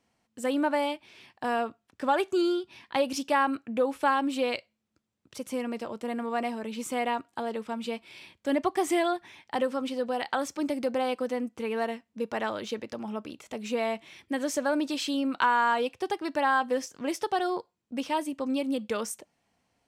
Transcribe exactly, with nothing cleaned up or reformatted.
zajímavé, kvalitní a jak říkám, doufám, že přece jenom je to od renomovaného režiséra, ale doufám, že to nepokazil a doufám, že to bude alespoň tak dobré, jako ten trailer vypadal, že by to mohlo být. Takže na to se velmi těším a jak to tak vypadá, v listopadu vychází poměrně dost